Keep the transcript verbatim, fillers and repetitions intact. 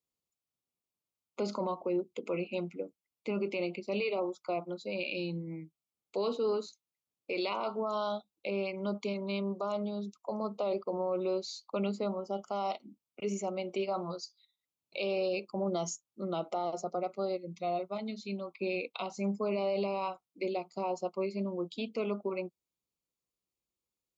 pues como acueducto, por ejemplo, sino que tienen que salir a buscar, no sé, en pozos, el agua, eh, no tienen baños como tal, como los conocemos acá, precisamente, digamos, eh, como unas, una taza para poder entrar al baño, sino que hacen fuera de la, de la casa, pues en un huequito, lo cubren